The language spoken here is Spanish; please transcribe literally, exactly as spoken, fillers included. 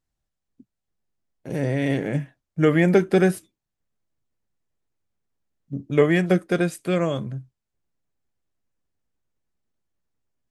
Eh, lo vi en Doctor Es- lo vi en Doctor Stone.